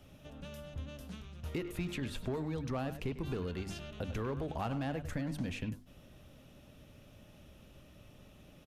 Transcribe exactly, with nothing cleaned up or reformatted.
It features four-wheel drive capabilities, a durable automatic transmission,